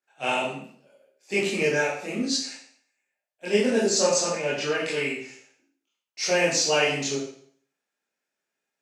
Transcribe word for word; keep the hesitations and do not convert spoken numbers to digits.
um, thinking about things. And even if it's not something I directly translate into